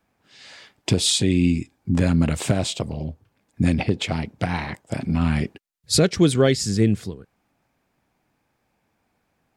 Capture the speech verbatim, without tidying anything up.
to see them at a festival and then hitchhike back that night. Such was Rice's influence.